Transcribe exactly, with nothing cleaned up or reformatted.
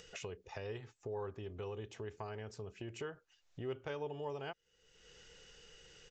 actually pay for the ability to refinance in the future, you would pay a little more than average.